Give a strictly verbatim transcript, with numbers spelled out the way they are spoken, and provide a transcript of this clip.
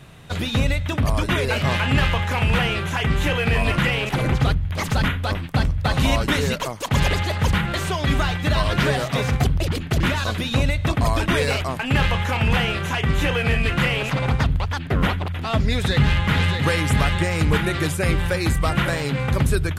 Be in it, do, do uh, yeah, it. Uh. I never come lame, type killing in uh, the game. Like, like, like, like, like, get uh, busy. Yeah, uh. It's only right that I address uh, yeah, this. Uh. Gotta be in it, do, uh, do yeah, it. Uh. I never come lame, type killing in the game. Uh, music. music. Raised by game, when niggas ain't phased by fame. Come to the